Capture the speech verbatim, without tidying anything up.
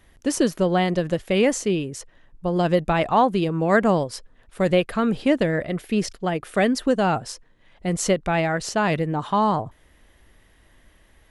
This is the land of the Phæaces, beloved by all the immortals, for they come hither and feast like friends with us, and sit by our side in the hall.